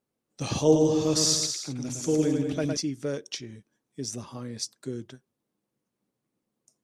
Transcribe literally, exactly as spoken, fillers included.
The whole husk and the full in plenty virtue is the highest good.